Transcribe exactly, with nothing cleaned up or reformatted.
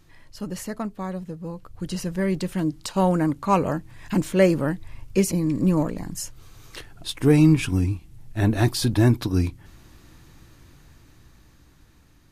So the second part of the book, which is a very different tone and color and flavor, is in New Orleans. Strangely and accidentally,